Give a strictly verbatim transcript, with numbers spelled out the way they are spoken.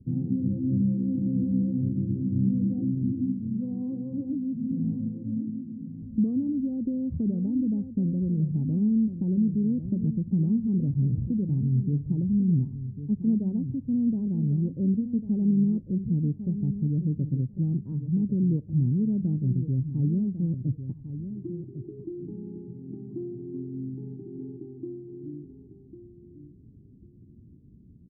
با نام یاد خداوند بخشنده و مهربان، سلام و درود خدمت شما همراهان خوب برنامه کلام ناب. از شما دعوت می‌کنم در برنامه امروز کلام ناب بشنوید صحبت‌های حجت الاسلام احمد لقمانی را درباره حیا و عفت.